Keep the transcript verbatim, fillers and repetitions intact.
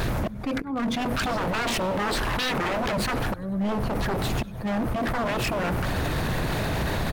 Technology preservation is hardware and software related to digital information.